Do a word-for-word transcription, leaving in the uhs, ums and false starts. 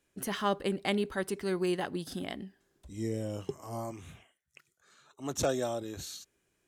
to help in any particular way that we can. Yeah. Um, I'm going to tell y'all this.